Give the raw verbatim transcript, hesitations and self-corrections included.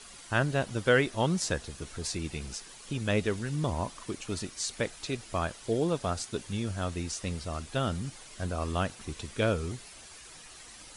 and at the very onset of the proceedings he made a remark which was expected by all of us that knew how these things are done and are likely to go.